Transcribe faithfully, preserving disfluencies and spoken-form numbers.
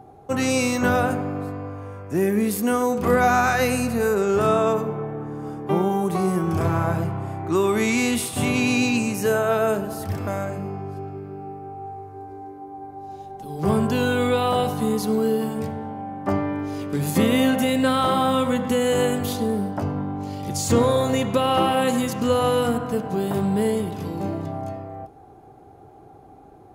There is no brighter love holding my glorious Jesus Christ. The wonder of His will revealed in our redemption. It's only by His blood that we're made whole.